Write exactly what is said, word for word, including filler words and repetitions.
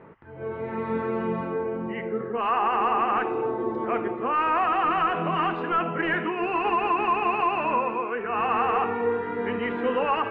Когда точно бреду я, несло